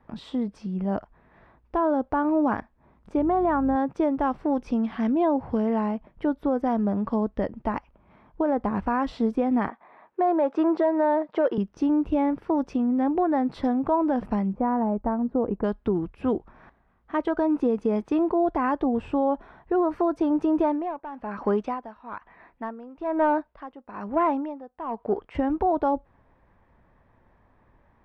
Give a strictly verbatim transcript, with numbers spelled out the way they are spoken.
市集了。到了傍晚，姐妹俩呢见到父亲还没有回来，就坐在门口等待。为了打发时间啊，妹妹金珍呢就以今天父亲能不能成功的返家来当做一个赌注。她就跟姐姐金姑打赌说，如果父亲今天没有办法回家的话，那明天呢她就把外面的稻谷全部都